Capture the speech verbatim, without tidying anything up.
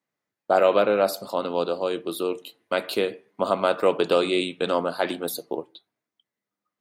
برابر رسم خانواده‌های بزرگ، مکه محمد را به دایه‌ای به نام حلیمه سپرد.